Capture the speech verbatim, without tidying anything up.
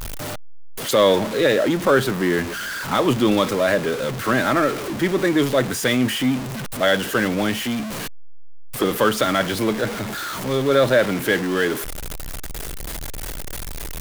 So yeah, you persevere. I was doing one till I had to uh, print. I don't know. People think this was like the same sheet. Like I just printed one sheet for the first time. I just looked at what else happened in February.